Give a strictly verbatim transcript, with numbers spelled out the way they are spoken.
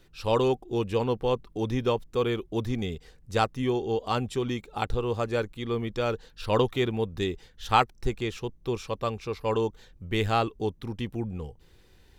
সড়ক ও জনপথ অধিদপ্তরের অধীনে জাতীয় ও আঞ্চলিক আঠারো হাজার কিলোমিটার সড়কের মধ্যে ষাট থেকে সত্তর শতাংশ সড়ক বেহাল ও ত্রুটিপূর্ণ